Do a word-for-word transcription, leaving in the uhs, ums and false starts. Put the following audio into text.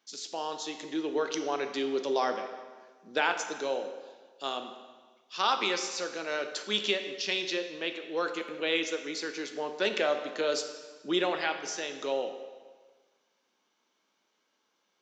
to spawn so you can do the work you want to do with the larvae. That's the goal. Um, hobbyists are going to tweak it and change it and make it work in ways that researchers won't think of because we don't have the same goal.